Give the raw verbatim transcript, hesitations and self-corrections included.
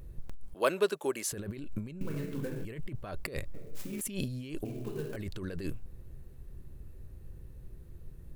ஒன்பது கோடி செலவில் மின்மயத்துடன் இரட்டிப்பாக்க சிசிஈஏ ஒப்புதல் அளித்துள்ளது.